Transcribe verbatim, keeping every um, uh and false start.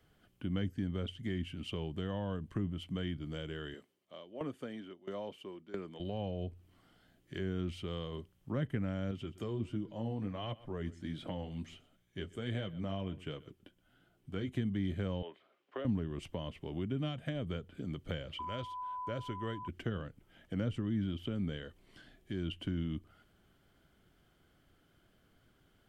to make the investigation. So there are improvements made in that area. Uh, one of the things that we also did in the law is uh, recognize that those who own and operate these homes, if they have knowledge of it, they can be held criminally responsible. We did not have that in the past. And that's that's a great deterrent, and that's the reason it's in there, is to